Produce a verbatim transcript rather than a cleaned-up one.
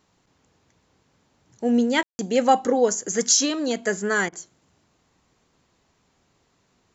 у меня к тебе вопрос зачем мне это знать